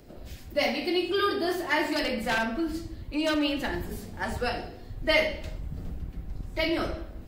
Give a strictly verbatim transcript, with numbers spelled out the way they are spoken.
Then you can include this as your examples in your mains answers as well. Then tenure.